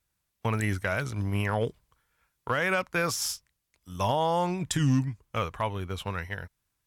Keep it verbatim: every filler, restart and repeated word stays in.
one of these guys, meow, right up this long tube. Oh, probably this one right here.